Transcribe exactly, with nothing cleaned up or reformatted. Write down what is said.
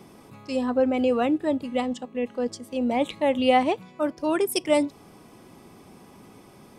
तो यहाँ पर मैंने एक सौ बीस ग्राम चॉकलेट को अच्छे से मेल्ट कर लिया है और थोड़ी सी क्रंच